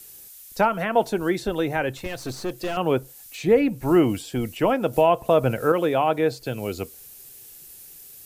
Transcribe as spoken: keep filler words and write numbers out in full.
Tom Hamilton recently had a chance to sit down with Jay Bruce, who joined the ball club in early August and was a